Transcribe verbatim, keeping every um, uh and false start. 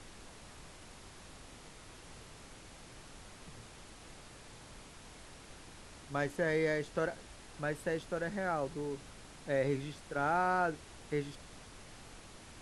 Mas isso aí é a história. Mas isso é a história real do. É registrado. Registrado